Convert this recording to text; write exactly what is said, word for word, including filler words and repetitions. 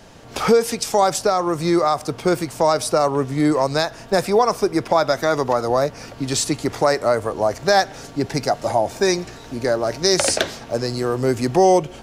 Perfect five-star review after perfect five-star review on that. Now, if you want to flip your pie back over, by the way, you just stick your plate over it like that. You pick up the whole thing. You go like this, and then you remove your board.